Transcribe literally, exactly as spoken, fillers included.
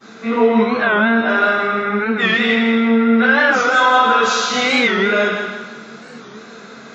أن أنذر الناس وبشر